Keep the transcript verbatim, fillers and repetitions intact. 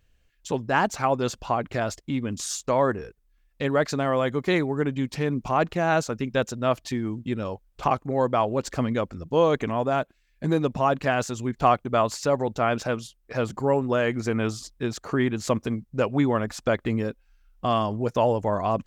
So that's how this podcast even started. And Rex and I were like, okay, we're going to do ten podcasts. I think that's enough to, you know, talk more about what's coming up in the book and all that. And then the podcast, as we've talked about several times, has has grown legs and has, has created something that we weren't expecting it uh, with all of our ob-